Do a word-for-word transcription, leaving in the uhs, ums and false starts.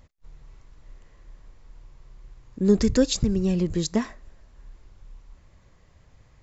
ну ты точно меня любишь да